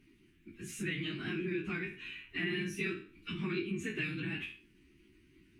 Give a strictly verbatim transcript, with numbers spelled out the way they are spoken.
svängen överhuvudtaget. Så jag har väl insett det under det här